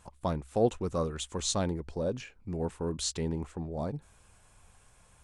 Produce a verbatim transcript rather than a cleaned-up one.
find fault with others for signing a pledge, nor for abstaining from wine.